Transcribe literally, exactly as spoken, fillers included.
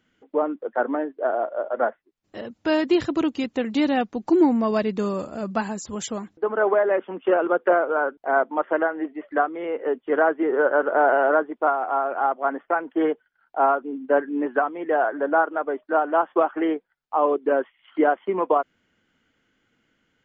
ګوند ترمنځ راشي. په دې خبرو کې تر ډیره په کومو مواردو بحث وشو؟ دومره ویلای شم چې البته مثلا د اسلامي چې راځي راځي په افغانستان کې د نظامی لار نه به اصلاح لاس واخلي او د سیاسي مبارزه